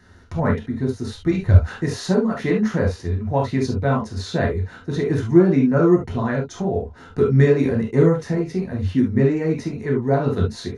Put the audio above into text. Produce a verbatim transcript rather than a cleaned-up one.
point, because the speaker is so much interested in what he is about to say that it is really no reply at all, but merely an irritating and humiliating irrelevancy